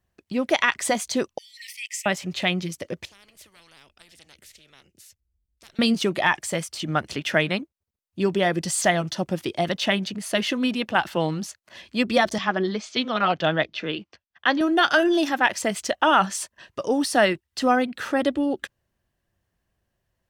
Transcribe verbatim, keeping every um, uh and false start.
you'll get access to all of the exciting changes that we're planning to roll out over the next few months. That means you'll get access to monthly training. You'll be able to stay on top of the ever-changing social media platforms. You'll be able to have a listing on our directory. And you'll not only have access to us, but also to our incredible